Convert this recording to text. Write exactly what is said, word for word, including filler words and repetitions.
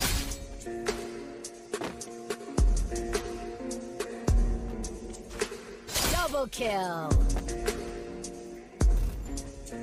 Double kill.